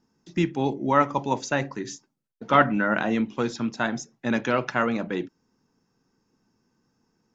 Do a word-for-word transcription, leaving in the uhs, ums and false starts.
These people were a couple of cyclists, a gardener I employ sometimes, and a girl carrying a baby.